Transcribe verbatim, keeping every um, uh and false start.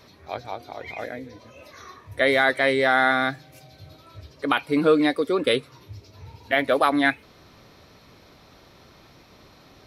khỏi khỏi khỏi khỏi ấy. Cây cây cái bạch thiên hương nha cô chú anh chị, đang trổ bông nha.